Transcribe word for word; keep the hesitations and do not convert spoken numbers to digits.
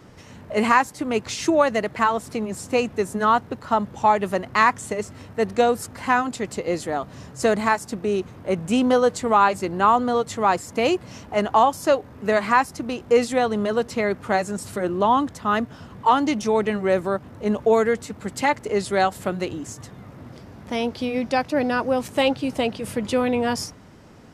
It has to make sure that a Palestinian state does not become part of an axis that goes counter to Israel. So it has to be a demilitarized and non-militarized state. And also there has to be Israeli military presence for a long time on the Jordan River in order to protect Israel from the east. Thank you. Doctor Anat Wilf, thank you. Thank you for joining us.